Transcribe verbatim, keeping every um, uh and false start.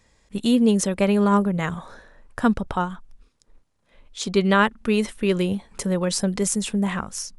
The evenings are getting longer now. Come, Papa." She did not breathe freely till they were some distance from the house.